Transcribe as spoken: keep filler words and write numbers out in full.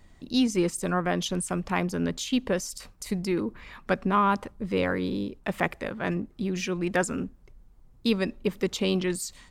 easiest intervention sometimes and the cheapest to do, but not very effective, and usually doesn't, even if the change is